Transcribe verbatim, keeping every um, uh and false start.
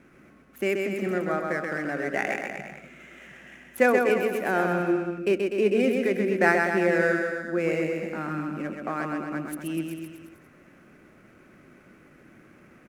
Save consumer welfare for another day. So it's, um, it, it is good to be back here with, um, you know, on, on Steve's